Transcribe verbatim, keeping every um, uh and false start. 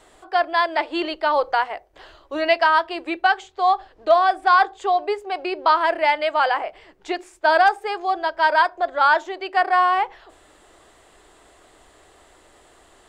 करना नहीं लिखा होता है। उन्होंने कहा कि विपक्ष तो दो हज़ार चौबीस में भी बाहर रहने वाला है। जिस तरह से वो नकारात्मक राजनीति कर रहा है